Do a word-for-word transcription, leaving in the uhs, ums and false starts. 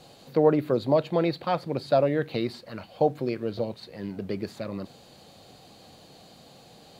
authority for as much money as possible to settle your case, and hopefully it results in the biggest settlement.